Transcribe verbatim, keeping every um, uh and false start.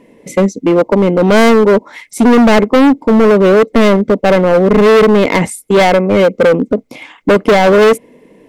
veces vivo comiendo mango. Sin embargo, como lo veo tanto, para no aburrirme, hastiarme de pronto, lo que hago es